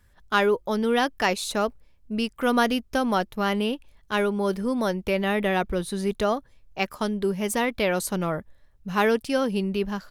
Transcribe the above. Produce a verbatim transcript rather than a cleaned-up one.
আৰু অনুৰাগ কাশ্যপ, বিক্ৰমাদিত্য মটৱানে আৰু মধু মন্তেনাৰ দ্বাৰা প্ৰযোজিত এখন দুহেজাৰ তেৰ চনৰ ভাৰতীয় হিন্দী ভাষা